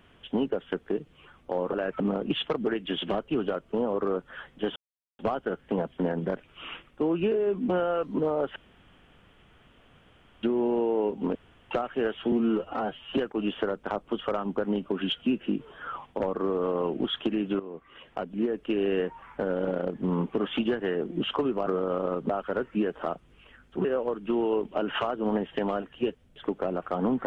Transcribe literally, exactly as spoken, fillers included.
नहीं कर सकते और इस पर बड़े जज्बाती हो जाते हैं और जज्बात रखते हैं अपने अंदर। तो ये जो साखे रसूल आसिया को जिस तरह तहफ़्फ़ुज़ फराहम करने की कोशिश की थी और उसके लिए जो अदलिया के प्रोसीजर है उसको भी बाखरत दिया था, तो और जो अल्फाज उन्होंने इस्तेमाल किए इसको काला कानून